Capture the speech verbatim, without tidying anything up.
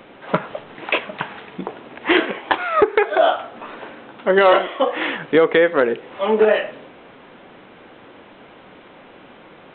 I'm going. You okay, Freddie? I'm good.